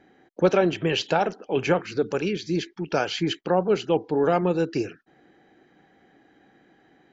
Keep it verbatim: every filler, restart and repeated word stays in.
Quatre anys més tard, als Jocs de París disputà sis proves del programa de tir.